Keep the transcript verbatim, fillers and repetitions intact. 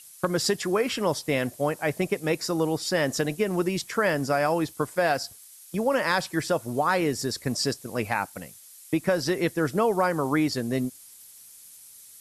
from a situational standpoint, I think it makes a little sense. And again, with these trends, I always profess, you want to ask yourself, why is this consistently happening? Because if there's no rhyme or reason, then